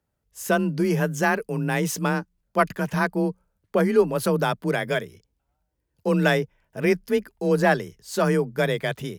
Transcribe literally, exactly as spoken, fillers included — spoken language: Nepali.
सन् दुई हजार उन्नाइसमा पटकथाको पहिलो मसौदा पुरा गरे। उनलाई ऋत्विक ओजाले सहयोग गरेका थिए।